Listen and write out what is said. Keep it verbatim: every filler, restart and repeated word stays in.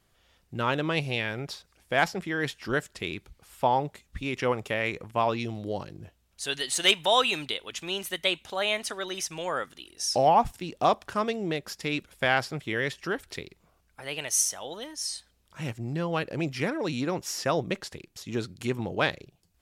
Nine in my hand. Fast and Furious Drift Tape, Phonk, P H O N K, Volume one. So, th- so they volumed it, which means that they plan to release more of these. Off the upcoming mixtape, Fast and Furious Drift Tape. Are they going to sell this? I have no idea. I mean, generally, you don't sell mixtapes. You just give them away.